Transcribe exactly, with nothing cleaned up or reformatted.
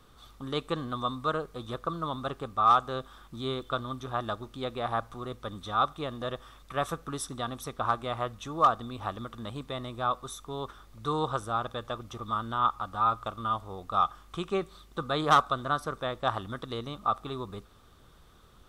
लेकिन नवंबर यकम नवंबर के बाद ये कानून जो है लागू किया गया है। पूरे पंजाब के अंदर ट्रैफिक पुलिस की जानिब से कहा गया है जो आदमी हेलमेट नहीं पहनेगा उसको दो हज़ार रुपये तक जुर्माना अदा करना होगा। ठीक है, तो भाई आप पंद्रह सौ रुपये का हेलमेट ले लें, आपके लिए वो बेहतर